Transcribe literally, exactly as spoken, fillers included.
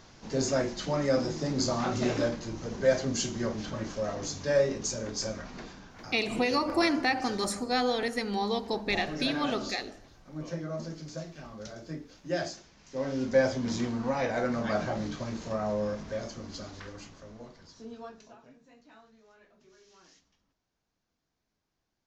there's like twenty other things on here that the bathroom should be open twenty-four hours a day, et cetera, et cetera. El juego cuenta con dos jugadores de modo cooperativo local. I'm going to take it off the consent calendar. I think, yes, going to the bathroom is a human right. I don't know about having twenty-four hour bathrooms on the oceanfront walkers. So you want this off the consent calendar? You want it? Okay, where do you want it?